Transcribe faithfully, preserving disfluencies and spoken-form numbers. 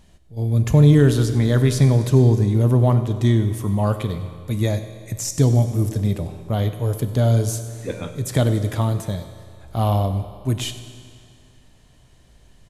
Well, in twenty years, there's going to be every single tool that you ever wanted to do for marketing, but yet it still won't move the needle, right? Or if it does, yeah. it's got to be the content, um, which